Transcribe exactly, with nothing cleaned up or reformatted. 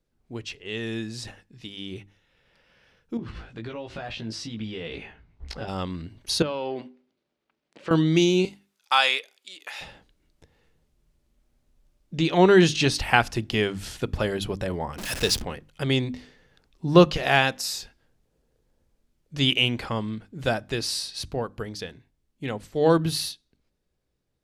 which is the, ooh, the good old-fashioned C B A. Um, so for me, I... the owners just have to give the players what they want at this point. I mean, look at the income that this sport brings in. You know, Forbes